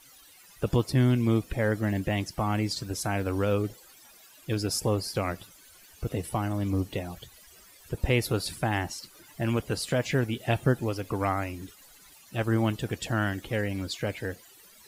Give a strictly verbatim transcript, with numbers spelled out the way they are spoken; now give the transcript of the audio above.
The platoon moved Peregrine and Banks' bodies to the side of the road. It was a slow start, but they finally moved out. The pace was fast, and with the stretcher the effort was a grind. Everyone took a turn carrying the stretcher.